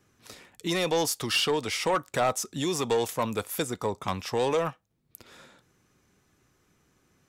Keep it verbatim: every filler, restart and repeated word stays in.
enables to show the shortcuts usable from the physical controller,